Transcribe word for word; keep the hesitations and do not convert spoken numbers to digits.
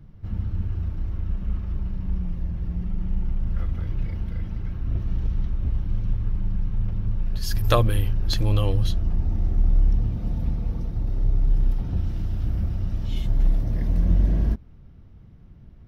Diz que tá bem, segundo a moça.